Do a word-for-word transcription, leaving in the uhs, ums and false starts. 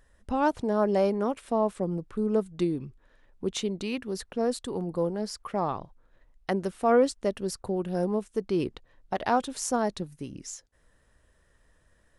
path now lay not far from the Pool of Doom, which indeed was close to Umgona's kraal, and the forest that was called Home of the Dead, but out of sight of these.